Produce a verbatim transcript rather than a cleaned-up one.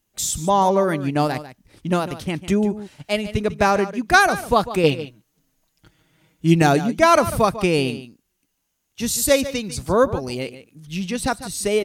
smaller and you know that you know that they can't do anything about it, you gotta fucking, you know, you gotta fucking just say things verbally. You just have to say it